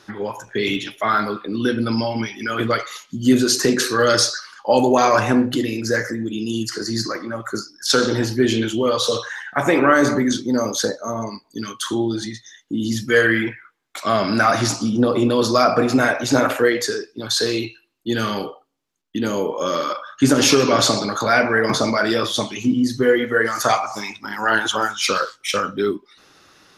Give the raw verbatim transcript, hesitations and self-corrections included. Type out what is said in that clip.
go off the page and find those and live in the moment. You know, he like he gives us takes for us, all the while him getting exactly what he needs because he's like, you know, because serving his vision as well. So I think Ryan's biggest, you know, say, um, you know, tool is he's he's very um, not he's you know he knows a lot, but he's not he's not afraid to you know say you know you know uh, he's unsure about something or collaborate on somebody else or something. He, he's very very on top of things, man. Ryan's Ryan's a sharp sharp dude.